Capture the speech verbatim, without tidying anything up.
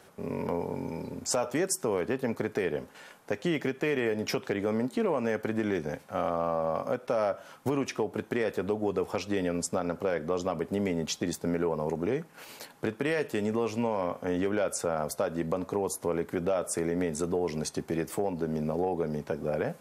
соответствовать этим критериям. Такие критерии, они четко регламентированы и определены. Это выручка у предприятия до года вхождения в национальный проект должна быть не менее четырёхсот миллионов рублей. Предприятие не должно являться в стадии банкротства, ликвидации или иметь задолженности перед фондами, налогами и так далее.